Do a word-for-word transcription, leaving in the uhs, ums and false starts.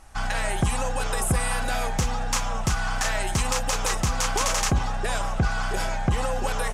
Hey, you know what they saying though? Hey, you know what they, woo, yeah, yeah, you know what they